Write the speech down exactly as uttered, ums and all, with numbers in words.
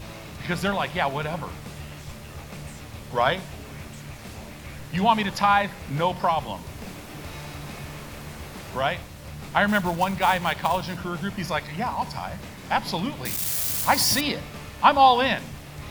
Because they're like, yeah, whatever. Right? You want me to tithe? No problem. Right? I remember one guy in my college and career group, he's like, yeah, I'll tithe. Absolutely. I see it. I'm all in.